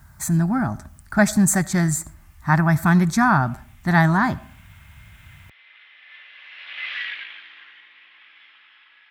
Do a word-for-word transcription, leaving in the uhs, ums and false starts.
in the world. Questions such as, how do I find a job that I like?